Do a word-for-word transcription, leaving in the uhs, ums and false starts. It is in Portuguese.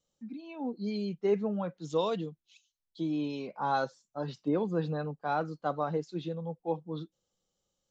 magrinho, e teve um episódio que as, as deusas, né, no caso, estavam ressurgindo no corpo